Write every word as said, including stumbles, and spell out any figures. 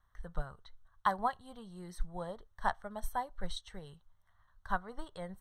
the boat. I want you to use wood cut from a cypress tree. Cover the ends